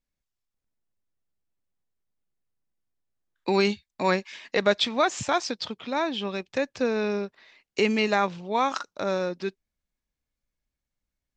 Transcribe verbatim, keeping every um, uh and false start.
Oui, oui. Et ben tu vois, ça, ce truc-là, j'aurais peut-être euh, aimé la voir euh, de